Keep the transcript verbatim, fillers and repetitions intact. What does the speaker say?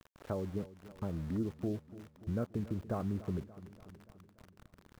intelligent, I'm beautiful. Nothing can stop me from it.